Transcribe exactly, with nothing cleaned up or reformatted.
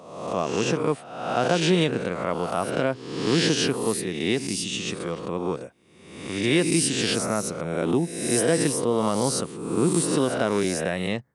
очерков, а также некоторых работ автора, вышедших после две тысячи четвёртого года. В две тысячи шестнадцатом году издательство «Ломоносов» выпустило второе издание